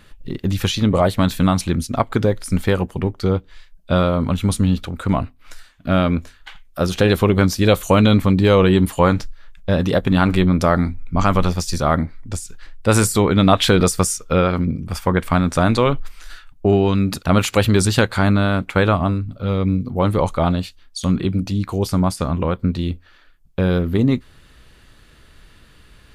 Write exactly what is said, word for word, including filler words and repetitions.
die verschiedenen Bereiche meines Finanzlebens sind abgedeckt, sind faire Produkte äh, und ich muss mich nicht drum kümmern. Ähm, also stell dir vor, du kannst jeder Freundin von dir oder jedem Freund äh, die App in die Hand geben und sagen, mach einfach das, was die sagen. Das, das ist so in a nutshell das, was, ähm, was Forget Finance sein soll. Und damit sprechen wir sicher keine Trader an, ähm, wollen wir auch gar nicht, sondern eben die große Masse an Leuten, die äh, wenig